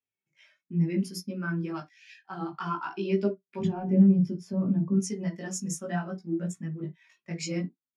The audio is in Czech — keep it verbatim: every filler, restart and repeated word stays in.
Nevím, co s ním mám dělat. A, a je to pořád jenom něco, co na konci dne teda smysl dávat vůbec nebude. Takže